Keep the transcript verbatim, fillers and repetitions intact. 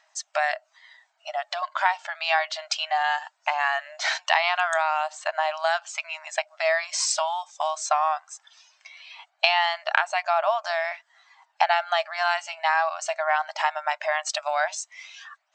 But, you know, Don't Cry for Me, Argentina, and Diana Ross, and I love singing these, like, very soulful songs. And as I got older, and I'm, like, realizing now it was, like, around the time of my parents' divorce,